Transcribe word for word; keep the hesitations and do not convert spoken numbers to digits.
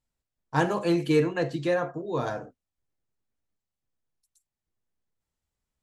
Ah, no, el que era una chica era Puar.